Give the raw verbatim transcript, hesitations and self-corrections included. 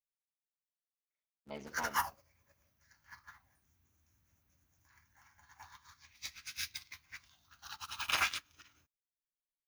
Mas o cara...